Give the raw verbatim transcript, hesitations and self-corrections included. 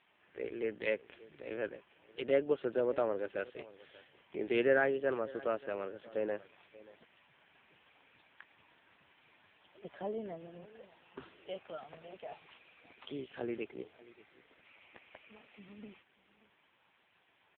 তাইলে দেখ দেখা দেখ এটা এক বছর যাবত আমার কাছে আছে, কিন্তু এটার আগেকার মাছও তো আছে আমার কাছে, তাই না? খালি না কি খালি দেখলি?